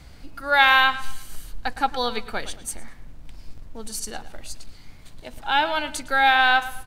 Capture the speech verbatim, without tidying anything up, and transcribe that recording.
graph a couple of equations here. We'll just do that first. If I wanted to graph